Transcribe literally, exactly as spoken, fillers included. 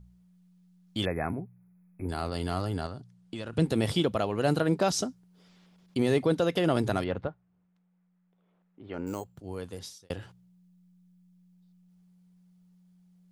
Y la llamo, y nada, y nada, y nada. Y de repente me giro para volver a entrar en casa y me doy cuenta de que hay una ventana abierta. Y yo, no puede ser.